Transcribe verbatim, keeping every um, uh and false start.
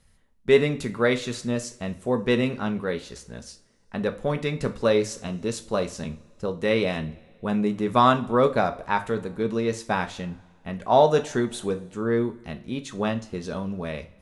bidding to graciousness and forbidding ungraciousness, and appointing to place and displacing, till day end, when the divan broke up after the goodliest fashion, and all the troops withdrew, and each went his own way.